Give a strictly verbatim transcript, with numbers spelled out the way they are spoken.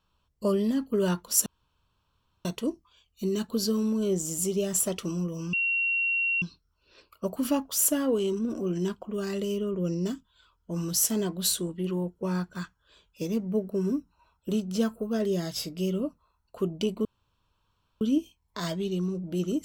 Olunaku lwakusatu ennaku z'omwezi ziri asatu mu lumu. Okuva ku ssaawa emu olunaku lwa leero lwonna omusana gusuubirwa okwaka era ebbugumu lijja kuba lya kigero ku ddiguli abiri mu bbiri